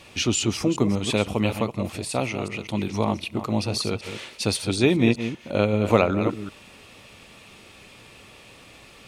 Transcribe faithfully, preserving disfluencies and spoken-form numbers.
Les choses se font, comme c'est la première fois qu'on fait ça, je, j'attendais de voir un petit peu comment ça se, ça se faisait, mais euh, voilà, le,